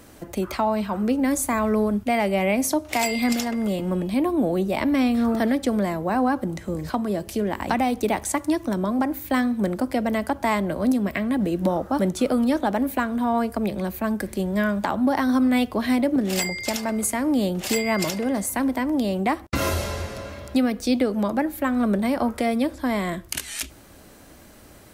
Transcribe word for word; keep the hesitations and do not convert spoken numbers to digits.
Thì thôi không biết nói sao luôn. Đây là gà rán sốt cay hai mươi lăm ngàn mà mình thấy nó nguội dã man luôn. Thôi nói chung là quá quá bình thường, không bao giờ kêu lại. Ở đây chỉ đặc sắc nhất là món bánh flan. Mình có kêu panna cotta nữa nhưng mà ăn nó bị bột á. Mình chỉ ưng nhất là bánh flan thôi. Công nhận là flan cực kỳ ngon. Tổng bữa ăn hôm nay của hai đứa mình là một trăm ba mươi sáu ngàn, chia ra mỗi đứa là sáu mươi tám ngàn đó. Nhưng mà chỉ được mỗi bánh flan là mình thấy ok nhất thôi à.